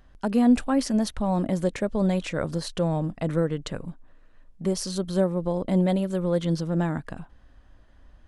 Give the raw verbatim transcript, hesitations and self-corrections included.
Again, twice in this poem is the triple nature of the storm adverted to. This is observable in many of the religions of America.